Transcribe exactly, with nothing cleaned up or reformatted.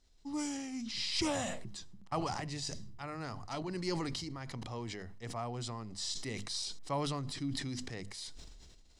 Holy shit. I, w- I just, I don't know. I wouldn't be able to keep my composure if I was on sticks. If I was on two toothpicks.